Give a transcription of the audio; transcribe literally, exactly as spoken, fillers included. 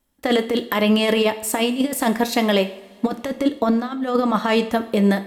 തലത്തിൽ അരങ്ങേറിയ സൈനിക സംഘർഷങ്ങളെ മൊത്തത്തിൽ ഒന്നാം ലോക മഹായുദ്ധം എന്ന്